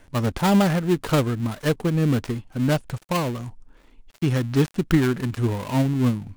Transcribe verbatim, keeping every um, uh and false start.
By the time I had recovered my equanimity enough to follow, she had disappeared into her own room.